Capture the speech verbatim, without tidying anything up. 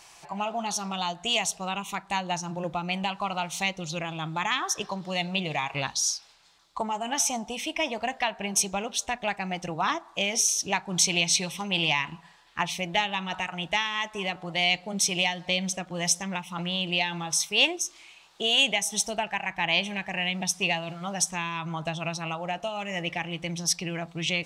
com algunes malalties poden afectar el desenvolupament del cor del fetus durant l'embaràs i com podem millorar-les. Com a dona científica, jo crec que el principal obstacle que m'he trobat és la conciliació familiar. El fet de la maternitat i de poder conciliar el temps, de poder estar amb la família, amb els fills, i després tot el que requereix una carrera investigadora, d'estar moltes hores al laboratori, dedicar-li temps a escriure projectes,